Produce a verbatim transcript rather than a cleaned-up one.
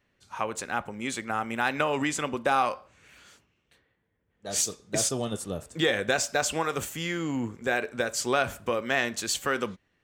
how it's in Apple Music now. I mean, I know Reasonable Doubt. That's the, that's the one that's left. Yeah, that's that's one of the few that that's left. But man, just for the